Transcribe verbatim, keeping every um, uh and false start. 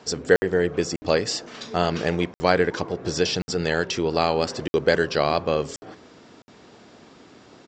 It's a very, very busy place, um, and we provided a couple positions in there to allow us to do a better job of